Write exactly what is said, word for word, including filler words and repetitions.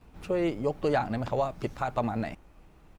ช่วยยกตัวอย่างได้ไหมครับว่าผิดพลาดประมาณไหน